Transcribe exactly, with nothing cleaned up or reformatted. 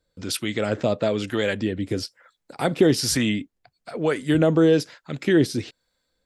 this week. And I thought that was a great idea because I'm curious to see what your number is. I'm curious to